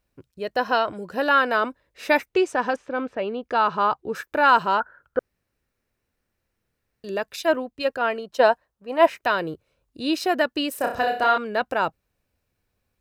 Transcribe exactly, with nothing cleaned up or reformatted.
यतः मुघलानां षष्टिसहस्रं सैनिकाः, उष्ट्राः, लक्षरूप्यकाणि च विनष्टानि, ईषदपि सफलतां न प्राप्तम्।